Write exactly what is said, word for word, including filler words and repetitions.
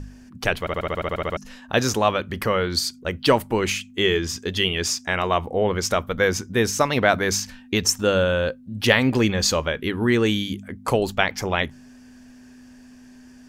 catch my... I just love it because, like, Geoff Bush is a genius, and I love all of his stuff, but there's there's something about this, it's the jangliness of it. It really calls back to, like,